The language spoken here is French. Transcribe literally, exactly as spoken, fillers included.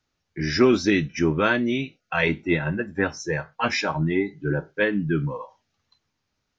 José Giovanni a été un adversaire acharné de la peine de mort.